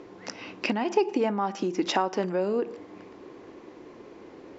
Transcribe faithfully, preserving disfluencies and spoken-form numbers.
Can I take the M R T to Charlton Road?